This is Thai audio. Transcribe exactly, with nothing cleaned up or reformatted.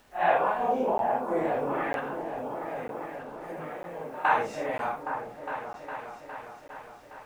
แต่ว่าที่หมอคุยกับคุณแม่นะได้ใช่ไหมครับ